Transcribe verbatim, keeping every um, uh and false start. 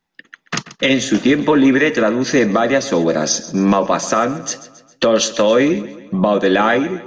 En su tiempo libre traduce varias obras: Maupassant, Tolstoi, Baudelaire.